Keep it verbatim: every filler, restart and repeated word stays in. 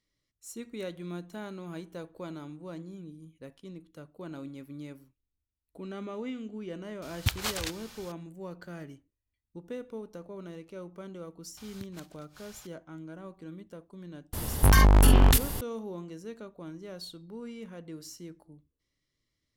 Siku ya Jumatano haitakuwa na mvua nyingi, lakini kutakuwa na unyevunyevu. Kuna mawingu yanayoashiria uwepo wa mvua kali. Upepo utakuwa unaelekea upande wa kusini na kwa kasi ya angalau kilomita kumi na tisa. Joto huongezeka kuanzia asubuhi hadi usiku.